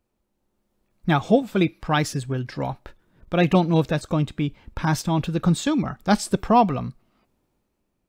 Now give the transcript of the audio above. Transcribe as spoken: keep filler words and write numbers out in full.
Now, hopefully prices will drop, but I don't know if that's going to be passed on to the consumer. That's the problem.